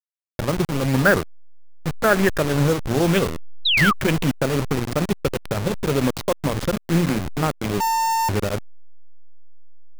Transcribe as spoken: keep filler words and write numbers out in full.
கலந்து கொள்ள முன்னர் இத்தாலிய தலைநகர் ரோமில் ஜி டுவெண்டி தலைவர்களை சந்திப்பதற்காக பிரதமர் ஸ்காட் மாரிசன் இன்று நாட்டில் வருகிறார்.